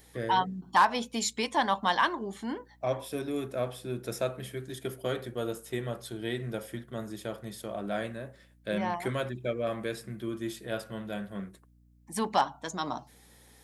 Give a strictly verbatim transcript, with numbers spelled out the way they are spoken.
Okay. Ähm, darf ich dich später nochmal anrufen? Absolut, absolut. Das hat mich wirklich gefreut, über das Thema zu reden. Da fühlt man sich auch nicht so alleine. Ähm, Ja, kümmere dich aber am besten du dich erstmal um deinen Hund. super, das machen wir.